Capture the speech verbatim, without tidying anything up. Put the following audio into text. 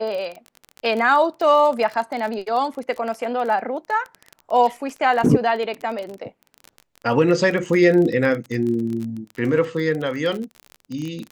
eh, en auto, viajaste en avión, fuiste conociendo la ruta o fuiste a la ciudad directamente? A Buenos Aires fui en, en, en primero fui en avión y